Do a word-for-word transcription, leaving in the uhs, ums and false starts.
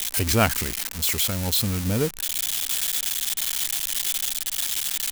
Exactly, Mister Samuelson admitted.